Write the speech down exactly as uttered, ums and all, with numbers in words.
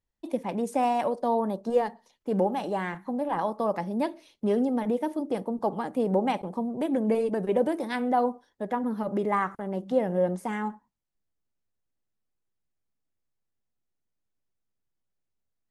thì phải đi xe ô tô này kia, thì bố mẹ già không biết lái ô tô là cái thứ nhất. Nếu như mà đi các phương tiện công cộng á, thì bố mẹ cũng không biết đường đi bởi vì đâu biết tiếng Anh đâu, rồi trong trường hợp bị lạc rồi này kia rồi làm sao.